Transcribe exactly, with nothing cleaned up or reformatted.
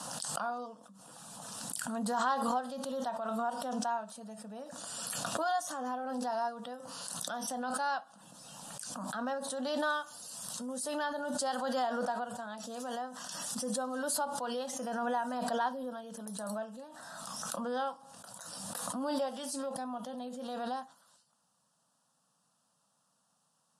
आ जहाँ घर जाइली घर केमता अच्छे देखबे पूरा साधारण जगह गोटे सेनका आम एक्चुअली ना नृसिंहनाथ नु चार बजे आलू ताकर कहाँ के बोले से जंगल सब पलि आसते बोले आम एकला दुई जन जाइलु जंगल के बोले मु लेडीज लोक मत नहीं बेला